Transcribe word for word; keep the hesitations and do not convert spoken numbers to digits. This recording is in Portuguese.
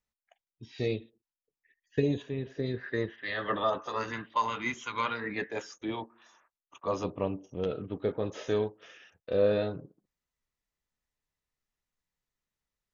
sim. Sim, sim, sim, sim, sim, é verdade. Toda a gente fala disso agora e até subiu por causa, pronto, de- do que aconteceu. Ah,